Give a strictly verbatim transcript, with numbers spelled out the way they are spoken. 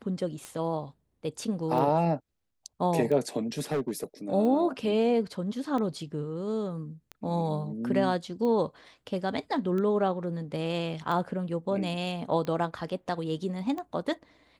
본 적 있어. 내 친구. 아, 어, 걔가 전주 살고 있었구나. 어, 걔 전주 살아, 지금. 어, 음, 그래가지고, 걔가 맨날 놀러 오라고 그러는데, 아, 그럼 음, 요번에, 어, 너랑 가겠다고 얘기는 해놨거든?